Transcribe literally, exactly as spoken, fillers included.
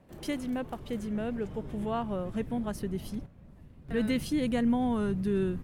Pied d'immeuble par pied d'immeuble pour pouvoir répondre à ce défi. Le défi également de